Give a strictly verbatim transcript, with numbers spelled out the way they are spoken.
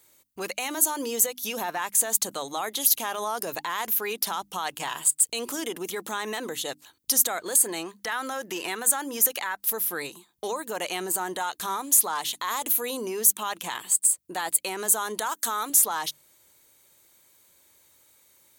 With Amazon Music, you have access to the largest catalog of ad-free top podcasts included with your Prime membership. To start listening, download the Amazon Music app for free or go to amazon.com slash ad-free news podcasts. That's amazon.com slash